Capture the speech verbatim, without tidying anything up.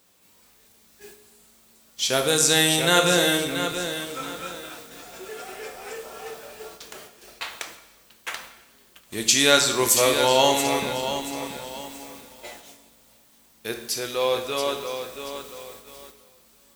شب زینب یکی از رفقامون اطلاع داد